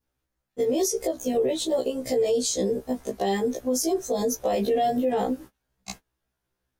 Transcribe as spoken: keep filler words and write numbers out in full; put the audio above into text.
The music of the original incarnation of the band was influenced by Duran Duran.